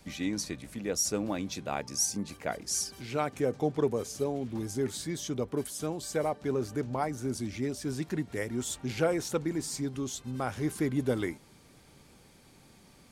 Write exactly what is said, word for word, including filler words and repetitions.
exigência de filiação a entidades sindicais. Já que a comprovação do exercício da profissão será pelas demais exigências e critérios já estabelecidos na referida lei.